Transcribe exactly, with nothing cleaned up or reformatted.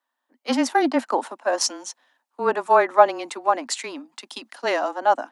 It is very difficult for persons who would avoid running into one extreme to keep clear of another.